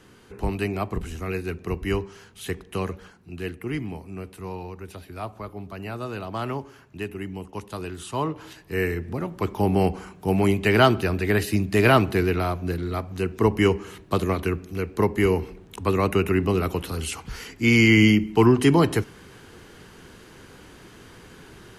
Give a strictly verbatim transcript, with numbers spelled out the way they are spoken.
Responden a profesionales del propio sector del turismo. Nuestro, nuestra ciudad fue acompañada de la mano de Turismo Costa del Sol, eh, bueno, pues como, como integrante, antes que eres integrante de la, de la, del propio patronato, del propio patronato de turismo de la Costa del Sol. Y por último, este